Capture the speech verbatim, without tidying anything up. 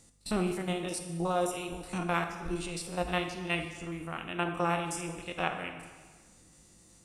Tony Fernandez was able to come back to the Blue Jays for that nineteen ninety-three run, and I'm glad he was able to get that ring.